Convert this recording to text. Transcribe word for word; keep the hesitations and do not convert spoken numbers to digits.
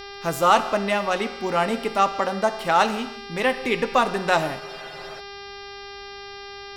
ਹਜ਼ਾਰ ਪੰਨਿਆਂ ਵਾਲੀ ਪੁਰਾਣੀ ਕਿਤਾਬ ਪੜ੍ਹਨ ਦਾ ਖਿਆਲ ਹੀ ਮੇਰਾ ਢਿੱਡ ਭਰ ਦਿੰਦਾ ਹੈ।